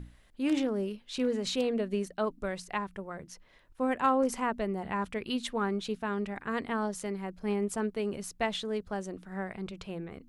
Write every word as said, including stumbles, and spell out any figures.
Usually, she was ashamed of these outbursts afterwards, for it always happened that after each one she found her Aunt Allison had planned something especially pleasant for her entertainment.